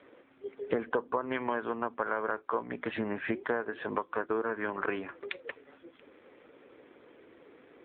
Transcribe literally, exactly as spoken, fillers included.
El topónimo es una palabra komi que significa desembocadura de un río.